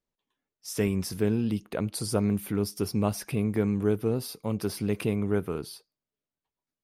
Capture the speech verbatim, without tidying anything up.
Zanesville liegt am Zusammenfluss des Muskingum Rivers und des Licking Rivers.